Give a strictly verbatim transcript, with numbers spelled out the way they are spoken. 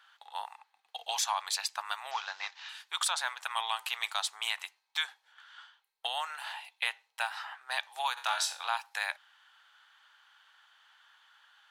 osaamisestamme muille, niin yksi asia, mitä me ollaan Kimin kanssa mietitty, on, että me voitaisiin lähteä